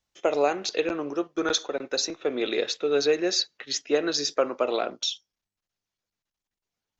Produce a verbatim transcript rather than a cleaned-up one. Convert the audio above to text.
Els parlants eren un grup d'unes quaranta-cinc famílies, totes elles cristianes hispanoparlants.